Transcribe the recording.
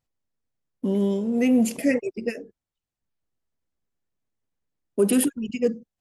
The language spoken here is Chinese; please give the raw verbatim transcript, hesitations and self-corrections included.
嗯，那你看你这个，我就说你这个